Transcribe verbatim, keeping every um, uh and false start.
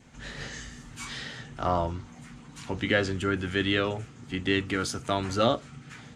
Um, hope you guys enjoyed the video. If you did, give us a thumbs up.